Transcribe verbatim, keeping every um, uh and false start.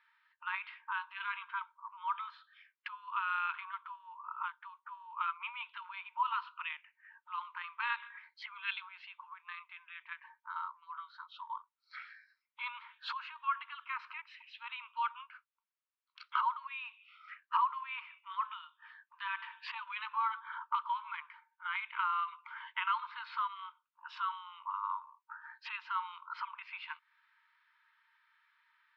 right? Uh, there are in fact models to uh, you know to uh, to to uh, mimic the way Ebola spread long time back. Similarly, we see COVID nineteen related uh, models and so on. In socio-political cascades, it's very important. How do we how do we model that? Say whenever a government, right, um, announces some some um, say some some decision.